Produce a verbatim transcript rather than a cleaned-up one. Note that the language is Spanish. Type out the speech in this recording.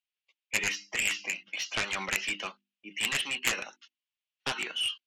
Eres triste, extraño hombrecito, y tienes mi piedad. Adiós.